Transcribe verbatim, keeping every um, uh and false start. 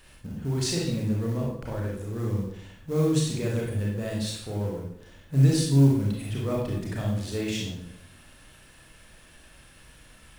who were sitting in the remote part of the room, rose together and advanced forward, and this movement interrupted the conversation.